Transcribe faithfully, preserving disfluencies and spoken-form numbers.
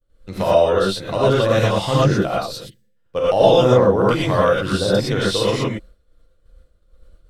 followers, and others might have one hundred thousand. But all of them are working hard at presenting their social media